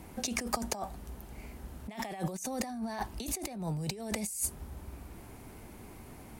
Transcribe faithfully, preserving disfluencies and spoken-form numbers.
聞くこと。だからご相談はいつでも無料です。